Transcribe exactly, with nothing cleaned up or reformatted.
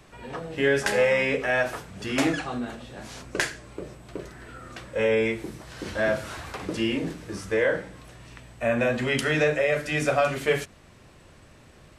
Here's A, F, D. A, F, D is there. And then do we agree that A F D is one hundred fifty?